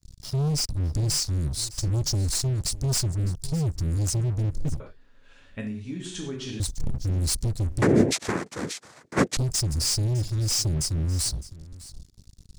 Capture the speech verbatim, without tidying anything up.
highest and best use to which a so expressive a character has ever been put, and the use to which it is put in respect of being acts of the same high sense and mercy.